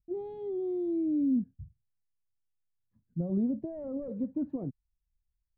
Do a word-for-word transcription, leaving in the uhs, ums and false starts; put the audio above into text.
Yay! Now leave it there. Look, get this one.